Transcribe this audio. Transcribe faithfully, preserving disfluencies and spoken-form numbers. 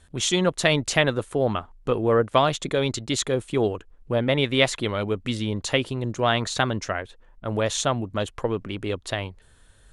We soon obtained ten of the former, but were advised to go into Disco Fjord, where many of the Eskimo were busy in taking and drying salmon trout, and where some would most probably be obtained.